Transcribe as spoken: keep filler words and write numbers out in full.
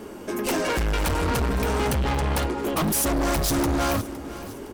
I'm so much in love.